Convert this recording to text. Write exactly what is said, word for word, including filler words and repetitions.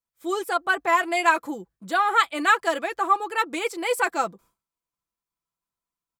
फूल सब पर पैर नहि राखू! जँ अहाँ एना करबै तऽ हम ओकरा बेच नहि सकब!